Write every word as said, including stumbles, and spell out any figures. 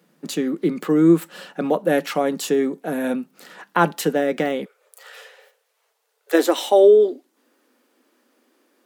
to improve and what they're trying to um, add to their game. There's a whole